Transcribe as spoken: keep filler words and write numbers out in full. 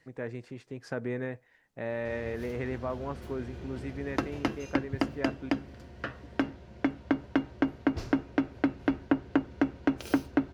Muita gente, a gente tem que saber, né, é, le- relevar algumas coisas. Inclusive, né, tem, tem academias que aplicam